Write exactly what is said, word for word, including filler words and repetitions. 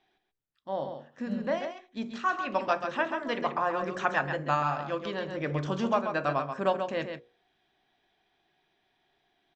어, 근데 이 탑이 뭔가 그 사람들이 막, 아, 여기 가면 안 된다. 여기는 되게 뭐 저주받은 데다 막 그렇게